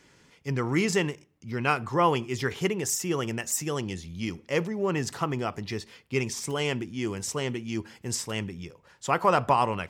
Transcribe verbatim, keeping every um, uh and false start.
And the reason you're not growing is you're hitting a ceiling, and that ceiling is you. Everyone is coming up and just getting slammed at you and slammed at you and slammed at you. So I call that bottleneck.